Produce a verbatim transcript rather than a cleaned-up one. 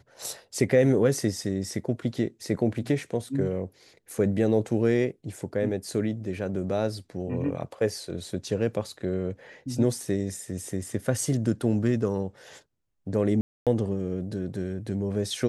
C'est quand même, ouais, c'est c'est- c'est compliqué. C'est compliqué, je pense Mm. que il faut être bien entouré, il faut quand même Mm. être solide déjà de base pour euh, Mhm. après se, se tirer parce que Mhm. sinon c'est c'est- c'est- c'est facile de tomber dans, dans les méandres de, de, de mauvaises choses.